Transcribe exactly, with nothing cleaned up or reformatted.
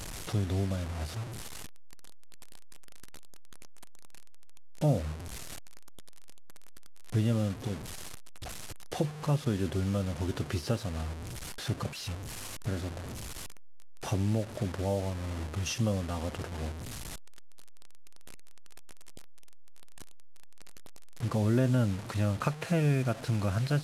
돈이 너무 많이 나와서. 어. 왜냐면 또 펍 가서 이제 놀면은 거기 또 비싸잖아. 술값이. 그래서 밥 먹고 뭐하고 하면 몇십만 원 나가더라고. 그러니까 원래는 그냥 칵테일 같은 거 한 잔